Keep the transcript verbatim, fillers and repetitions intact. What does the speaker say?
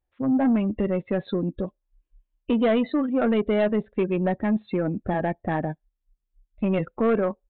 profundamente en ese asunto, y de ahí surgió la idea de escribir la canción Cara a Cara. En el coro